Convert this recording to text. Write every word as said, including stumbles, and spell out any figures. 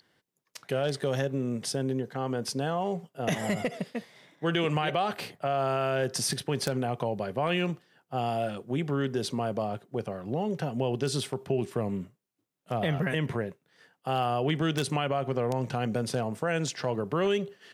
Guys, go ahead and send in your comments now. Uh, we're doing Maibock. Uh, it's a six point seven alcohol by volume. Uh, we brewed this Maibock with our long time. Well, this is for pulled from uh, Imprint. Imprint. Uh, we brewed this Maibock with our longtime Ben Salem friends, Tralger Brewing.